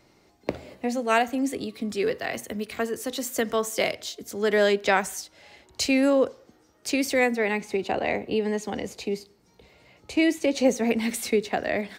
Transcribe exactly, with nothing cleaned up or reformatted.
There's a lot of things that you can do with this, and because it's such a simple stitch, it's literally just two two strands right next to each other. Even this one is two two stitches right next to each other.